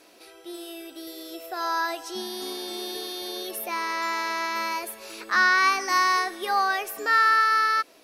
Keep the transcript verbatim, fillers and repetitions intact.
Beauty for Jesus, I love your smile.